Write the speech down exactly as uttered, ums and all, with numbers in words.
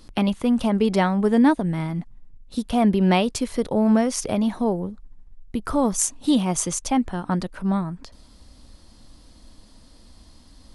Anything can be done with another man. He can be made to fit almost any hole, because he has his temper under command.